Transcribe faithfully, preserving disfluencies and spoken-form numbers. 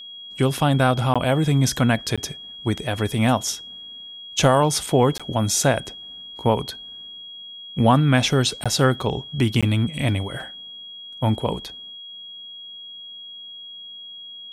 You'll find out how everything is connected with everything else. Charles Fort once said, quote, "One measures a circle beginning anywhere," unquote.